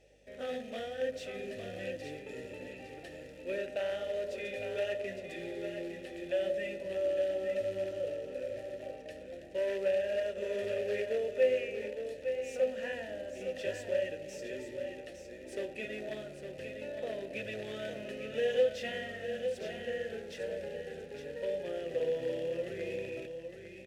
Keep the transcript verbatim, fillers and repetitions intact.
How much you might do. Without you I can do nothing more. Forever we will be so happy, just wait and see. So give me one, so give me one, oh, give me one little chance, one little chance, oh my Lord.